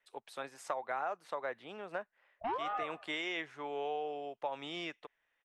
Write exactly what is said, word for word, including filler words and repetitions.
opções de salgados, salgadinhos, né? Que tem um queijo ou palmito,